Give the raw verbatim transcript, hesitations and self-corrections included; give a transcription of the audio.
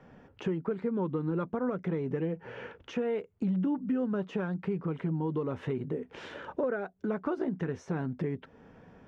Cioè in qualche modo nella parola credere c'è il dubbio, ma c'è anche in qualche modo la fede. Ora, la cosa interessante